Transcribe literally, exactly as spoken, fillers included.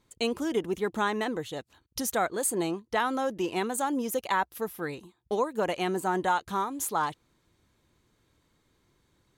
Included with your Prime membership. To start listening, download the Amazon Music app for free or go to amazon dot com slash